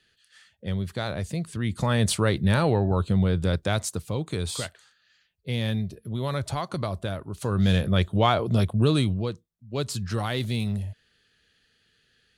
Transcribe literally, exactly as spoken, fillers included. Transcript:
And we've got, I think, three clients right now we're working with that that's the focus. Correct. And we want to talk about that for a minute. Like why, like really what, what's driving